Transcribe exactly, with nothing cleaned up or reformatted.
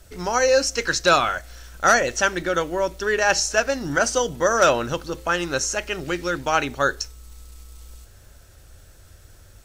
Mario Sticker Star. Alright, it's time to go to World three dash seven, Wrestle Burrow, in hopes of finding the second Wiggler body part.